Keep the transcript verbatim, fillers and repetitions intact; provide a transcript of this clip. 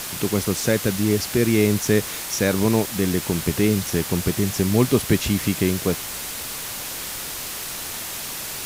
tutto questo set di esperienze servono delle competenze, competenze molto specifiche in questo